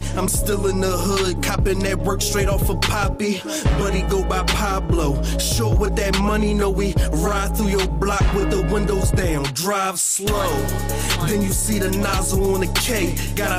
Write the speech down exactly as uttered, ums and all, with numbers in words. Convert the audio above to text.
I'm still in the hood, copping that work straight off of Poppy. Buddy go by Pablo, short with that money, know we ride through your block with the windows down, drive slow. Then you see the nozzle on the K, got